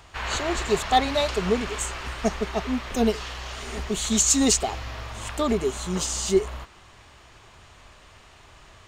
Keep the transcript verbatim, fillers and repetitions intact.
正直ふたりいないと無理です本当に必死でした。ひとりで必死。